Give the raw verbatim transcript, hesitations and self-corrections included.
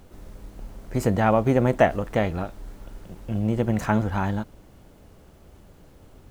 พี่สัญญาว่าพี่จะไม่แตะรถแกอีกแล้วนี่จะเป็นครั้งสุดท้ายแล้ว